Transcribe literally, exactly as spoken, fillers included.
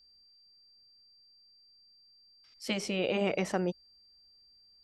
Sí, sí, es esa misma.